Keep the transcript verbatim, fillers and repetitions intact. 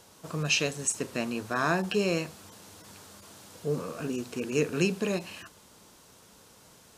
Ako ima šesnaest stepeni vage, libre,